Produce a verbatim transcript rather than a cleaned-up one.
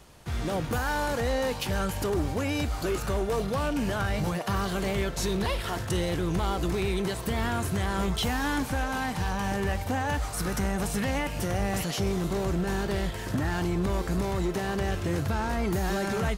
Nobody can stop we please go on one night 燃え上がれよ常に張ってる窓 We just dance now We can fly high like that 全て忘れて朝日昇るまで何もかも委ねて Baila Like